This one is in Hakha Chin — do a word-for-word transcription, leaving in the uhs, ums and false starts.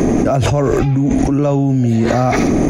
a hlorh duh lo mi ah